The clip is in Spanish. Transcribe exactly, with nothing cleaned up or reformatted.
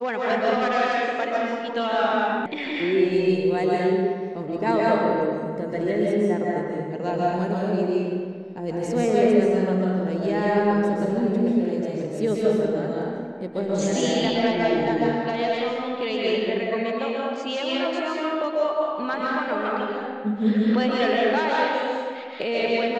Bueno, podemos jugar a ver si te parece un poquito a... Sí, igual complicado, pero me encantaría visitarte, ¿verdad? Muero por ir a Venezuela, estar un rato por allá, conocer mucho, las playas son preciosas, ¿verdad? ¿Me puedes Sí, las contar playas, la- las playas son increíbles. Te recomiendo, si es una opción un poco más económica, Ujú. puedes ir a Los Cayos, eh, puedes